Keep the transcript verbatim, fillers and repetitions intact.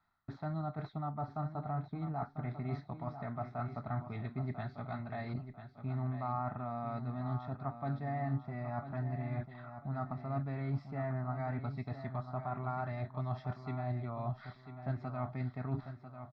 Essendo una persona abbastanza tranquilla, preferisco posti abbastanza tranquilli, quindi penso che andrei in un bar eh, dove non c'è troppa gente a prendere una cosa da bere insieme, magari così che si possa parlare e conoscersi meglio senza troppe interruzioni.